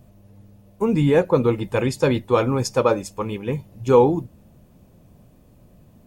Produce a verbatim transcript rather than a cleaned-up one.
Un día, cuando el guitarrista habitual no estaba disponible, Joe